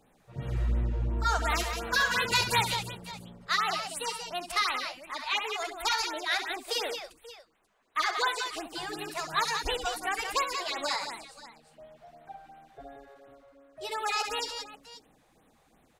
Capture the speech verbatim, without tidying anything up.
Alright, alright, that's it! I am sick and tired of everyone telling me I'm confused. I wasn't confused until other people started telling me I was. You know what I think?